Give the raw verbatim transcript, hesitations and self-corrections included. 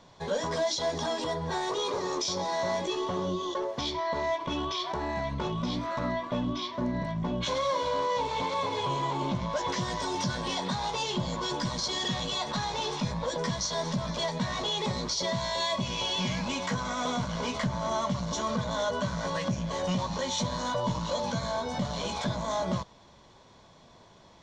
बखशत होत नाही ना शादी शादी शादी शादी बखतून थोडे आणि बखश रंगे आणि बखशत होत आणि ना शादी निखा निखा मजोना तालगी मोतशा उलता बाईतानो